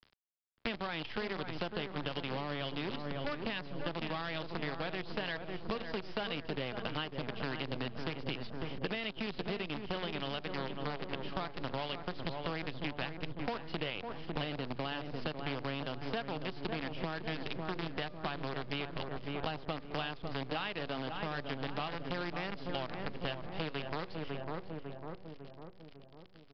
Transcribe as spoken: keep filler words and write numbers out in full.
I'm Brian Schrader with this update from W R A L News. Forecast from W R A L Severe Weather Center. Mostly sunny today with a high temperature in the mid sixties. The man accused of hitting and killing an eleven-year-old girl with a truck in the Raleigh Christmas parade is due back in court today. Landon Glass is set to be arraigned on several misdemeanor charges, including death by motor vehicle. Last month, Glass was indicted on a charge of involuntary manslaughter for the death of Haley Brooks.